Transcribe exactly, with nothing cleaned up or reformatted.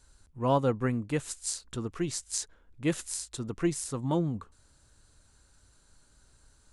Rather bring gifts to the priests, gifts to the priests of Mung.